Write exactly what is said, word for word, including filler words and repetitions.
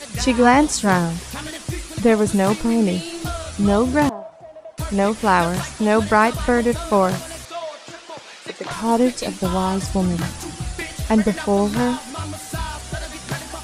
She glanced round. There was no pony, no grass, no flowers, no bright birded forest, but the cottage of the wise woman, and before her